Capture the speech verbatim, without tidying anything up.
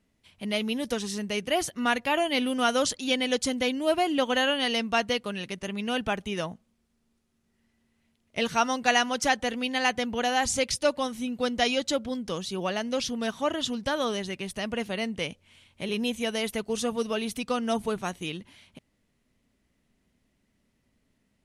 En el minuto sesenta y tres marcaron el uno a dos y en el ochenta y nueve lograron el empate con el que terminó el partido. El Jamón Calamocha termina la temporada sexto con cincuenta y ocho puntos, igualando su mejor resultado desde que está en preferente. El inicio de este curso futbolístico no fue fácil.